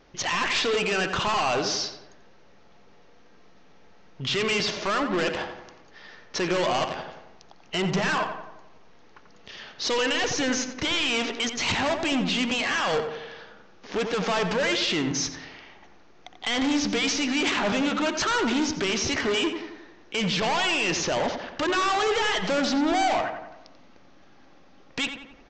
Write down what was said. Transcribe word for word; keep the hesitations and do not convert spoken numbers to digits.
it's actually going to cause Jimmy's firm grip to go up and down. So in essence, Dave is helping Jimmy out with the vibrations, and he's basically having a good time. He's basically enjoying himself. But not only that, there's more. Be